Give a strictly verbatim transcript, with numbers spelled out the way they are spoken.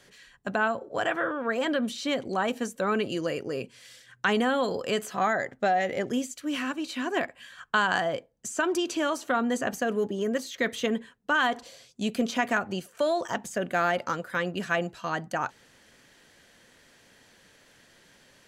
about whatever random shit life has thrown at you lately. I know it's hard, but at least we have each other. Uh, some details from this episode will be in the description, but you can check out the full episode guide on crying behind pod dot com.